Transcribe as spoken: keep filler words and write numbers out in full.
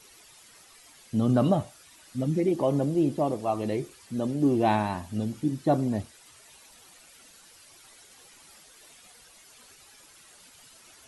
Nó nấm à? Nấm thế thì có nấm gì cho được vào cái đấy? Nấm đùi gà, nấm kim châm này.